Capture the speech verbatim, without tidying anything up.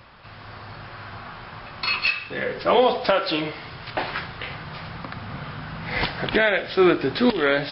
There, it's almost touching. I've got it so that the tool rest